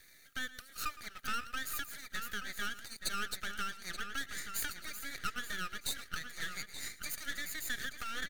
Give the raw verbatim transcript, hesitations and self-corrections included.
बंदूकों के मुकाम में सफी दस्तावेजात की जांच पड़ताल के अमल में सख्ती से अमल दरामद शुरू कर दिया है, जिसकी वजह से सरहद पार